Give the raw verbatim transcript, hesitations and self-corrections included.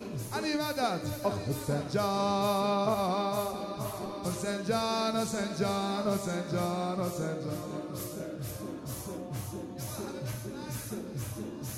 אני ועדת חוסן ג'אן חוסן ג'אן חוסן ג'אן חוסן ג'אן חוסן ג'אן